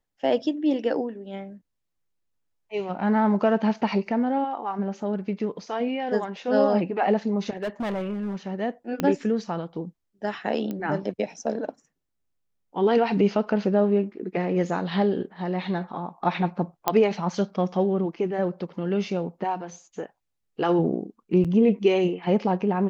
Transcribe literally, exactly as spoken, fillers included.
فاكيد بيلجأوا له يعني. ايوه، انا مجرد هفتح الكاميرا واعمل اصور فيديو قصير وانشره بالظبط. هيجيب الاف المشاهدات، ملايين المشاهدات بس بفلوس على طول. ده حقيقي، ده نعم. اللي بيحصل للأسف. والله الواحد بيفكر في ده وبيرجع يزعل. هل هل احنا اه احنا طب- طبيعي في عصر التطور وكده والتكنولوجيا وبتاع، بس لو الجيل الجاي هيطلع جيل عامل